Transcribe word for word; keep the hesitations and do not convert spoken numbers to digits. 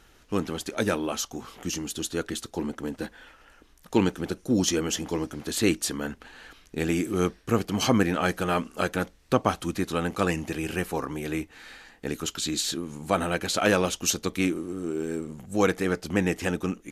luontevasti ajanlasku, kysymys tuosta jakeesta kolmekymmentä, kolmekymmentäkuusi ja myöskin kolmekymmentäseitsemän. Eli profeetta Muhammedin aikana, aikana tapahtui tietynlainen kalenterireformi, eli, eli koska siis vanhanaikaisessa ajanlaskussa toki vuodet eivät menneet ihan niin kuin